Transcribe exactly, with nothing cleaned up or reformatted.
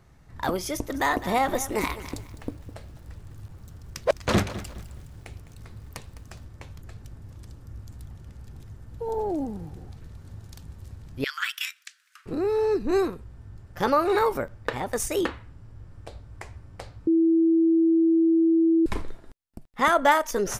I was just about to have a snack. Ooh. You like it? Mm-hmm. Come on over. Have a seat. How about some